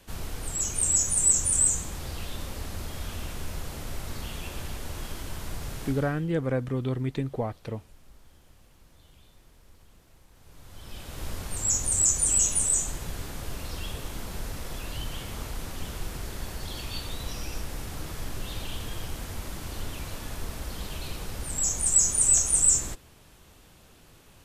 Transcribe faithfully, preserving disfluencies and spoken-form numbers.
I più grandi avrebbero dormito in quattro.